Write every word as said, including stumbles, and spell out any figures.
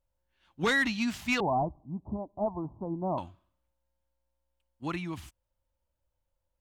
Where do you feel like you can't ever say no? What are you afraid